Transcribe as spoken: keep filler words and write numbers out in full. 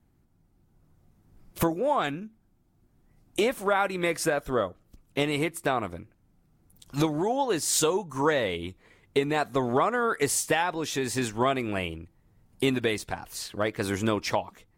For one, if Rowdy makes that throw and it hits Donovan, the rule is so gray in that the runner establishes his running lane in the base paths, right? Because there's no chalk